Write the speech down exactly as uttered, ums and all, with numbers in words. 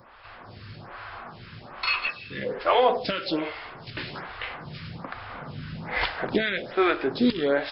Yeah, I won't touch them. I got it so that the two rest.